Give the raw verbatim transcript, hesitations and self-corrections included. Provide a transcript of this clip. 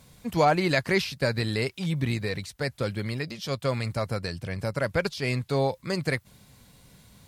La crescita delle ibride rispetto al duemiladiciotto è aumentata del trentatré per cento, mentre